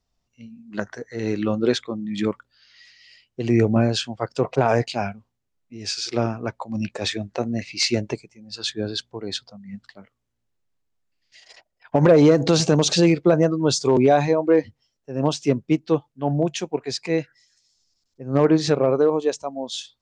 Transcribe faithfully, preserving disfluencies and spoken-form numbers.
Inglater- eh, Londres con New York, el idioma es un factor clave, claro, y esa es la, la comunicación tan eficiente que tiene esa ciudad, es por eso también, claro. Hombre, ahí entonces tenemos que seguir planeando nuestro viaje, hombre, tenemos tiempito, no mucho, porque es que en un abrir y cerrar de ojos ya estamos